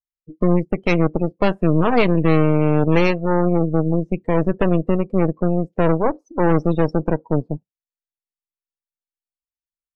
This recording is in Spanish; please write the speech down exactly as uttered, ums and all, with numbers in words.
Tuviste que hay otros pases, ¿no? El de Lego y el de música, ¿eso también tiene que ver con Star Wars o eso ya es otra cosa?